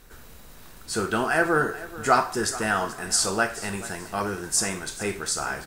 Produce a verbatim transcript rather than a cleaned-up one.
So don't ever drop this down and select anything other than same as paper size.